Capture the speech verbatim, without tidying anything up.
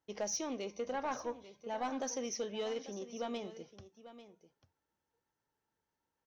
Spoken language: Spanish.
publicación de este trabajo, la banda se disolvió definitivamente.